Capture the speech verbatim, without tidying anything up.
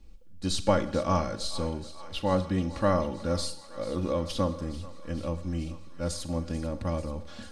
despite the odds. So as far as being proud, that's uh, of something and of me. That's one thing I'm proud of.